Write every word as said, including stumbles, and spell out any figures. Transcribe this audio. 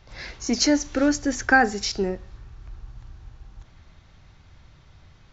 сейчас просто сказочная